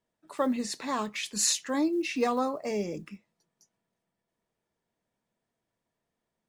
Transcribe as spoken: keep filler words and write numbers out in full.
From his pouch the strange yellow egg.